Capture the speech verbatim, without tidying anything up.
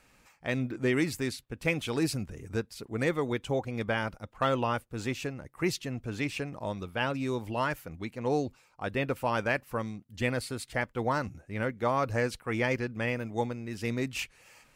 And there is this potential, isn't there, that whenever we're talking about a pro-life position, a Christian position on the value of life, and we can all identify that from Genesis chapter one. You know, God has created man and woman in his image.